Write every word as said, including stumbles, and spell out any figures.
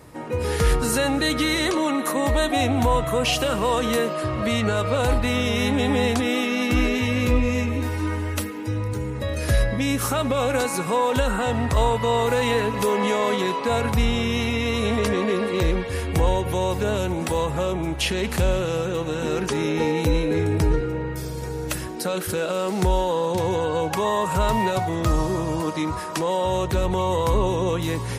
زندگیمون کو ببین ما کشته های بی نبردی میمینی، بی خبر از حال هم آواره دنیای دردیم، ما واقعا با هم چه کردیم، تلخ اما با هم نبودیم، ما دمای